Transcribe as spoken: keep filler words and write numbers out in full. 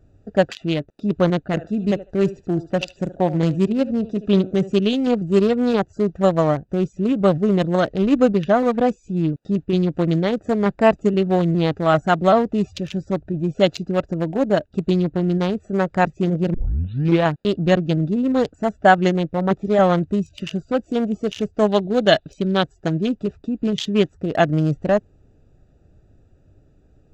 Как швед. Кипанакар-Кибер, то есть пустошь церковной деревни Кипень. Население в деревне отсутствовало, то есть либо вымерло, либо бежало в Россию. Кипень упоминается на карте Ливонии Атлас Аблау тысяча шестьсот пятьдесят четвёртого года. Кипень упоминается на карте Ингермания и Бергенгейма, составленной по материалам тысяча шестьсот семьдесят шестого года. В семнадцатом веке в Кипень шведской администрации